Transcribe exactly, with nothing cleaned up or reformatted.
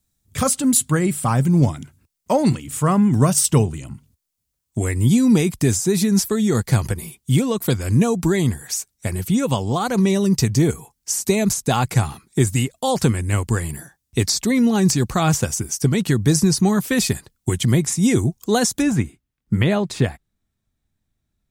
Custom Spray five in one. Only from Rust-Oleum. When you make decisions for your company, you look for the no-brainers. And if you have a lot of mailing to do, Stamps dot com is the ultimate no-brainer. It streamlines your processes to make your business more efficient, which makes you less busy. Mail check.